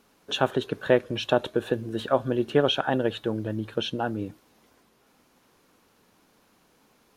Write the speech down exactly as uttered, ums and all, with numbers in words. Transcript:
Wirtschaftlich geprägten Stadt befinden sich auch militärische Einrichtungen der nigrischen Armee.